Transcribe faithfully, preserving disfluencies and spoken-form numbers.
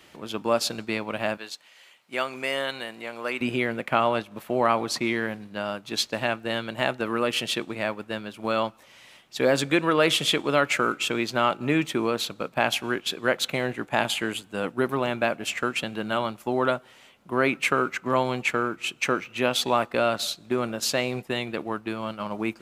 It was a blessing to be able to have his young men and young lady here in the college before I was here, and uh, just to have them and have the relationship we have with them as well. So he has a good relationship with our church, so he's not new to us, but Pastor Rich, Rex Carringer pastors the Riverland Baptist Church in Denellen, Florida. Great church, growing church, church just like us, doing the same thing that we're doing on a weekly